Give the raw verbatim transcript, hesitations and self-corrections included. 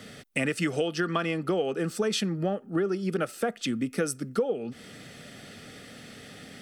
And if you hold your money in gold, inflation won't really even affect you because the gold